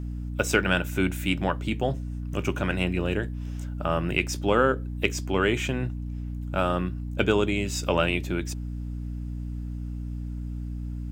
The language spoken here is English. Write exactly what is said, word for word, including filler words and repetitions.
a certain amount of food feed more people, which will come in handy later. Um, the explorer exploration um, abilities allow you to ex-